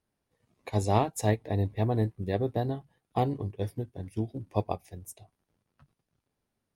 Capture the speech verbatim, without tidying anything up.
Kazaa zeigt einen permanenten Werbebanner an und öffnet beim Suchen Pop-up-Fenster.